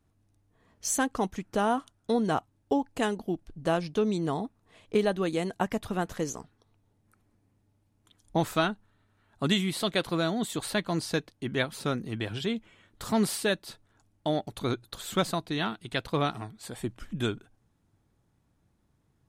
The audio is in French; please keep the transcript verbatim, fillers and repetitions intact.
Cinq ans plus tard, on n'a aucun groupe d'âge dominant et la doyenne a quatre-vingt-treize ans. Enfin, en dix-huit cent quatre-vingt-onze, sur cinquante-sept personnes hébergées, trente-sept ont entre soixante et un et quatre-vingt-un. Ça fait plus de